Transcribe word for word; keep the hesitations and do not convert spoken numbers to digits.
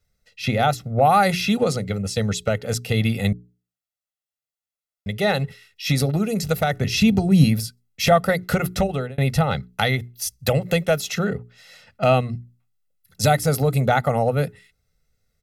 She asked why she wasn't given the same respect as Katie and And again, she's alluding to the fact that she believes Shao-Crank could have told her at any time. I don't think that's true. Um, Zach says, looking back on all of it,